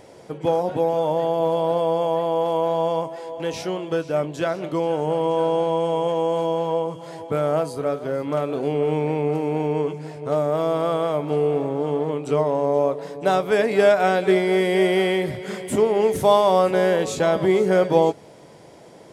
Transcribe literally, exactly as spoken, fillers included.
بابا نشون بدم جنگو به ازرق ملعون همون جان نوه علی طوفان شبیه بابا